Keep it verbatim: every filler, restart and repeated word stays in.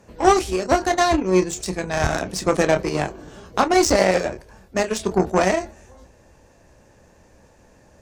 Όχι, εγώ έκανα άλλου είδους ψυχανα... ψυχοθεραπεία. Άμα είσαι μέλος του Κουκουέ,